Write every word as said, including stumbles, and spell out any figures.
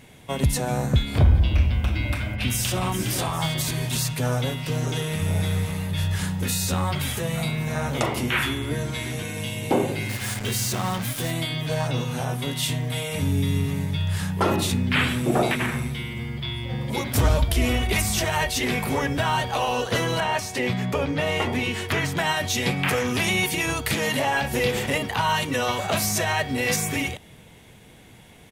Heart attack. And sometimes you just gotta believe there's something that'll give you relief. There's something that'll have what you need, what you need. We're broken, it's tragic, we're not all elastic, but maybe there's magic. Believe you could have it, and I know of sadness the